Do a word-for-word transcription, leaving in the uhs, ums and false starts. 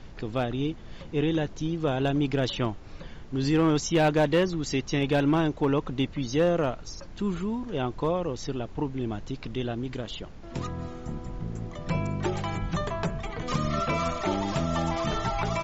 variées et relatives à la migration. Nous irons aussi à Agadez où se tient également un colloque depuis hier, toujours et encore sur la problématique de la migration.